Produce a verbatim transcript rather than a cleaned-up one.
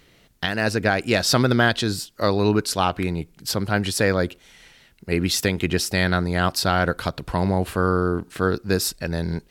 And as a guy, yeah, some of the matches are a little bit sloppy, and you sometimes you say, like, maybe Sting could just stand on the outside or cut the promo for, for this, and then